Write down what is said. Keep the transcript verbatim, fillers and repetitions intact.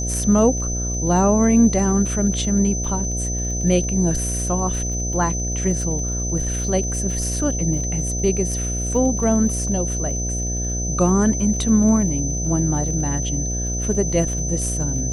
Smoke lowering down from chimney pots, making a soft black drizzle with flakes of soot in it as big as full-grown snowflakes. Gone into mourning, one might imagine, for the death of the sun.